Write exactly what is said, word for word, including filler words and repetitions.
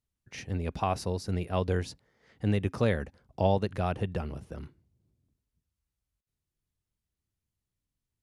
and the apostles and the elders, and they declared all that God had done with them.